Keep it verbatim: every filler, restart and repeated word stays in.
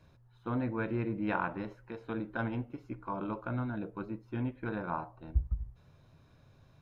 Sono i guerrieri di Hades che solitamente si collocano nelle posizioni più elevate.